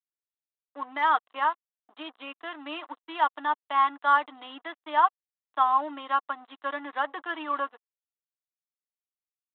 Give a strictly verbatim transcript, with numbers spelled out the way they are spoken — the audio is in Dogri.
उ'न्नै आखेआ जे जेकर में उस्सी अपना पैन कार्ड नेईं दस्सेआ तां ओह् मेरा पंजीकरण रद्द करी ओड़ग।